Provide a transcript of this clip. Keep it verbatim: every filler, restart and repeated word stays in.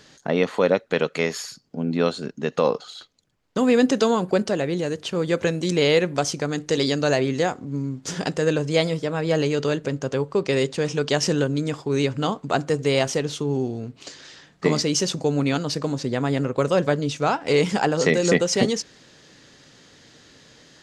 ahí afuera, pero que es un Dios de, de todos. No, obviamente tomo en cuenta la Biblia. De hecho, yo aprendí a leer básicamente leyendo la Biblia. Mm, Antes de los diez años ya me había leído todo el Pentateuco, que de hecho es lo que hacen los niños judíos, ¿no? Antes de hacer su, ¿cómo Sí, se dice? Su comunión, no sé cómo se llama, ya no recuerdo, el Bar Mishvah, eh, a los, sí, de los sí. doce años